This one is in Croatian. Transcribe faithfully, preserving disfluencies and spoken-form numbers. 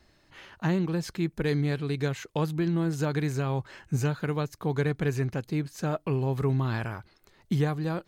A engleski premijer ligaš ozbiljno je zagrizao za hrvatskog reprezentativca Lovru Majera. Javlja